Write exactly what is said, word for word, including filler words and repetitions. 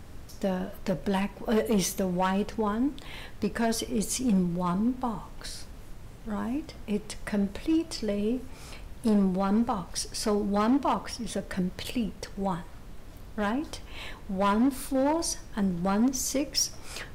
the the black uh, is the white one, because it's in one box, right? It completely in one box. So one box is a complete one, right? One fourth and one sixth.